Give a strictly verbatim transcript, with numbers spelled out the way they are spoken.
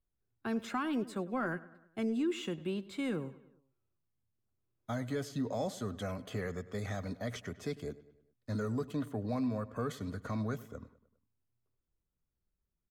I'm trying to work, and you should be too. I guess you also don't care that they have an extra ticket, and they're looking for one more person to come with them.